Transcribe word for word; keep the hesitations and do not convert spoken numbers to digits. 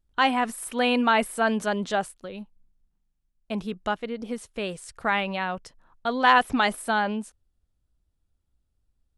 I have slain my sons unjustly." And he buffeted his face, crying out, "Alas, my sons!